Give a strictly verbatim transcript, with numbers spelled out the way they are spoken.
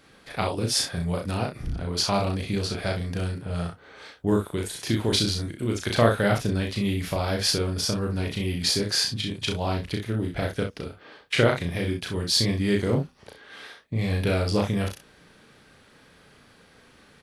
outlets and whatnot. I was hot on the heels of having done uh, work with Two Horses and with Guitarcraft in nineteen eighty-five. So in the summer of nineteen eighty-six, J- July in particular, we packed up the truck and headed towards San Diego. And uh, I was lucky enough